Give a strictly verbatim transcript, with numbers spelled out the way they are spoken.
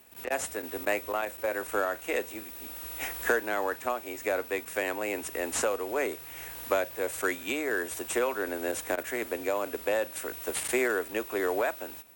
destined to make life better for our kids. You, Kurt and I were talking, he's got a big family, and, and so do we. But uh, for years, the children in this country have been going to bed for the fear of nuclear weapons.